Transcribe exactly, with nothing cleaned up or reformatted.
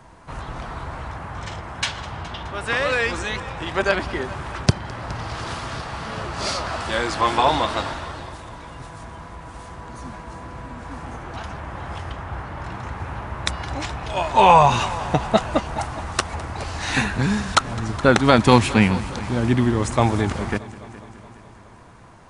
Vorsicht! Vorsicht! Ich würde da weggehen. Ja, das wollen wir auch machen. Oh! Also bleib du beim Turm springen. Ja, geh du wieder aufs Trampolin. Okay.